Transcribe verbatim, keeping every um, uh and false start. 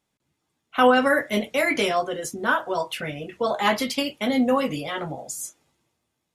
However, an Airedale that is not well trained will agitate and annoy the animals.